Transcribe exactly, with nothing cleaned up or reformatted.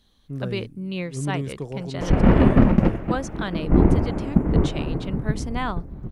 a bit nearsighted congenital, was unable to detect the change in personnel